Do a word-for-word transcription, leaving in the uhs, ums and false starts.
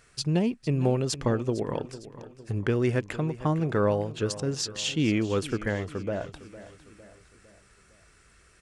It was night in Mona's part of the world, and Billy had come upon the girl just as she was preparing for bed.